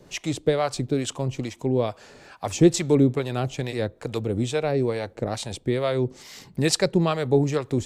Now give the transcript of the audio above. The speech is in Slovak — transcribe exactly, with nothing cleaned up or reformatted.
speváci, ktorí skončili školu a, a všetci boli úplne nadšení, jak dobre vyzerajú a jak krásne spievajú. Dneska tu máme bohužiaľ tú